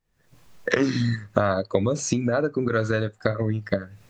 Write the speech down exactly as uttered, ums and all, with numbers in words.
Ah, como assim? Nada com groselha fica ruim, cara.